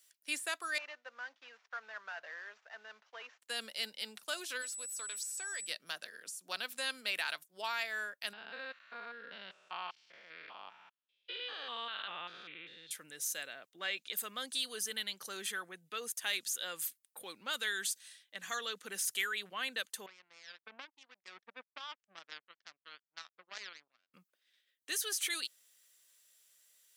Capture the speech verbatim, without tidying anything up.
He separated the monkeys from their mothers and then placed them in enclosures with sort of surrogate mothers. One of them made out of wire and from this setup. Like, if a monkey was in an enclosure with both types of, quote, mothers, and Harlow put a scary wind-up toy in there, the monkey would go to the soft mother for comfort, not the wiry one. This was true